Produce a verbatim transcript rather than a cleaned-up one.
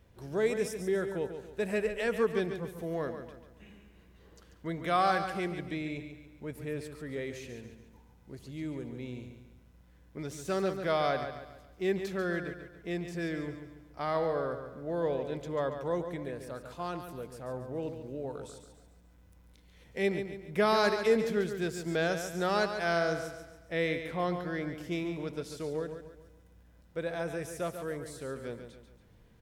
greatest miracle that had ever been performed. When God came to be with his creation, with you and me. When the Son of God entered into our world, into our brokenness, our conflicts, our world wars. And God enters this mess not as a conquering king with a sword, but as a suffering servant